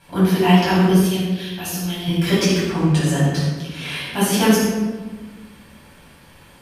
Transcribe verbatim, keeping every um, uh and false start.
und vielleicht auch ein bisschen, was so meine Kritikpunkte sind. Was ich ganz